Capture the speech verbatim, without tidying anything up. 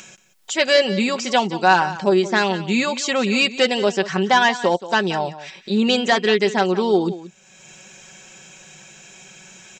최근 뉴욕시 정부가 더 이상 뉴욕시로 유입되는 것을 감당할 수 없다며 이민자들을 대상으로